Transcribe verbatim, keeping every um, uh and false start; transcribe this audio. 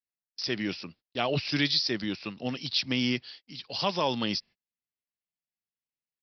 seviyorsun. Yani o süreci seviyorsun. Onu içmeyi, iç, o haz almayı